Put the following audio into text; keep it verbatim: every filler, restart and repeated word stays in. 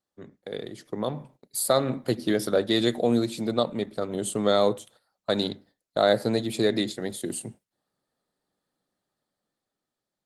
Eee, hiç kurmam. Sen peki mesela gelecek on yıl içinde ne yapmayı planlıyorsun veyahut hani hayatında ne gibi şeyleri değiştirmek istiyorsun?